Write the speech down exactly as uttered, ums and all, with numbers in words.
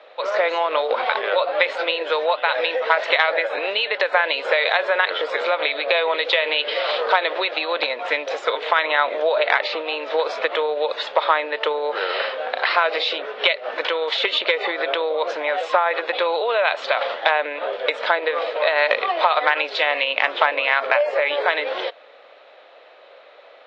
what's going on or what this means or what that means, how to get out of this. Neither does Annie. So as an actress, it's lovely. We go on a journey kind of with the audience into sort of finding out what it actually means, what's the door, what's behind the door, how does she get the door, should she go through the door, what's on the other side of the door, all of that stuff um, is kind of uh, part of Annie's journey and finding out that. So you kind of